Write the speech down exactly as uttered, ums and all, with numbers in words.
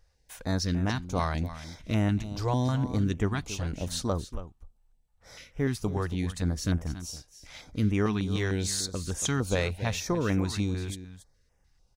as in map drawing, and drawn in the direction of slope. Here's the word used in a sentence. In the early years of the survey, hachoring was used